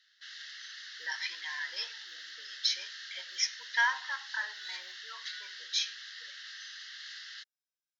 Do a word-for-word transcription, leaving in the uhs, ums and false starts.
La finale, invece, è disputata al meglio delle cinque.